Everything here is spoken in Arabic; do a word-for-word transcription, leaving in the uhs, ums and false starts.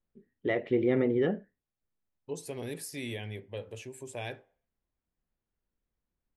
الاكل اليمني ده. بص انا نفسي يعني ب- بشوفه ساعات،